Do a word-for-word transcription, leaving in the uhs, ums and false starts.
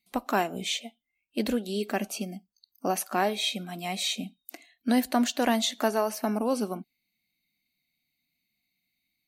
успокаивающее, и другие картины, ласкающие, манящие. Но и в том, что раньше казалось вам розовым,